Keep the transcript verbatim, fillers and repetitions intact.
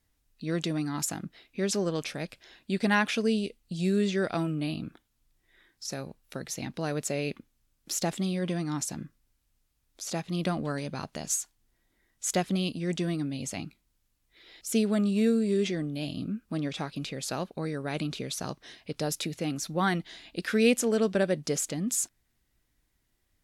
You're doing awesome. Here's a little trick. You can actually use your own name. So, for example, I would say, Stephanie, you're doing awesome. Stephanie, don't worry about this. Stephanie, you're doing amazing. See, when you use your name, when you're talking to yourself or you're writing to yourself, it does two things. One, it creates a little bit of a distance.